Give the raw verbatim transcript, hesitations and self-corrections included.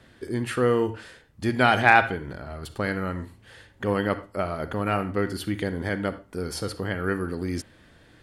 Intro did not happen. Uh, I was planning on going up, uh, going out on a boat this weekend and heading up the Susquehanna River to Lee's.